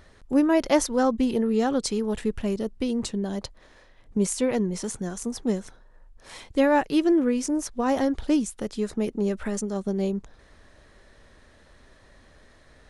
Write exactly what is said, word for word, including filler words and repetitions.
We might as well be in reality what we played at being tonight, Mister and Missus Nelson Smith. There are even reasons why I'm pleased that you've made me a present of the name.